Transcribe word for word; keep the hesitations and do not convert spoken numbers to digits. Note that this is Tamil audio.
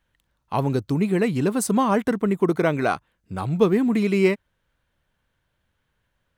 அவங்க துணிகள இலவசமா ஆல்டர் பண்ணி கொடுக்கறாங்களா, நம்பவே முடியலையே!